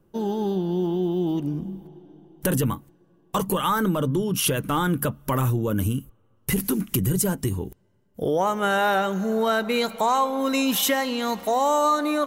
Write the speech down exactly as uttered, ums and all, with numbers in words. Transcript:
तर्जमा, और कुरान मरदूद शैतान का पढ़ा हुआ नहीं, फिर तुम किधर जाते हो? वमा हुवा बिक़ौलि शैतानिर